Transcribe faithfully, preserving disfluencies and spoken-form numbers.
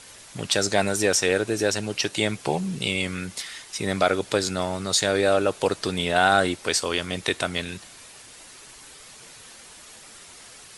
muchas ganas de hacer desde hace mucho tiempo. em, sin embargo, pues no, no se había dado la oportunidad y pues obviamente también